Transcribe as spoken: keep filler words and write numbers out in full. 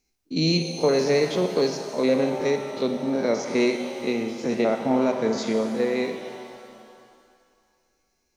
Y por ese hecho, pues obviamente tú entenderás que eh, se lleva como la atención de